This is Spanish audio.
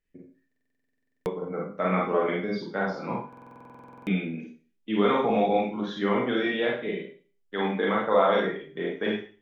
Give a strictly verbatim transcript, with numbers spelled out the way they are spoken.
pues, tan naturalmente en su casa, ¿no? Y, y bueno, como conclusión, yo diría que, que un tema clave de, de este